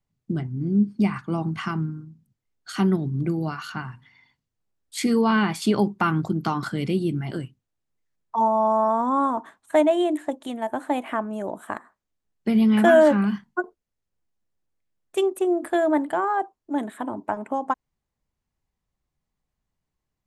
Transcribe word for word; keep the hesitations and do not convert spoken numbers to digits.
เหมือนอยากลองทำขนมดูอะค่ะชื่อว่าชิโอปังคุณตองเคยได้ยินไหมเอ่ย อ๋อเคยได้ยินเคยกินแล้วก็เคยทำอยู่ค่ะเป็นยังไงคือบ้างคะจริงๆคือมันก็เหมือนขนมปังทั่วไป